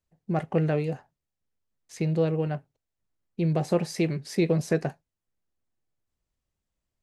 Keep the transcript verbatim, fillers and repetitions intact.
marcó en la vida, sin duda alguna. Invasor Sim, sí, con Z.